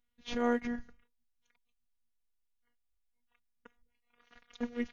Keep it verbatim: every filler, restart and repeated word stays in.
charger. And we